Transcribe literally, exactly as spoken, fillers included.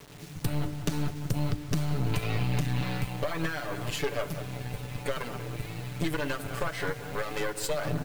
By now, you should have gotten even enough pressure around the outside.